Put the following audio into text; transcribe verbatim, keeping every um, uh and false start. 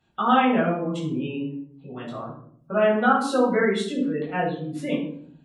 "I know what you mean," he went on, "but I am not so very stupid as you think.